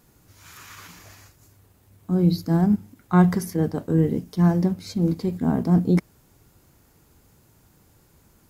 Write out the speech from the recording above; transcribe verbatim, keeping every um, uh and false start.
O yüzden arka sırada örerek geldim. Şimdi tekrardan ilk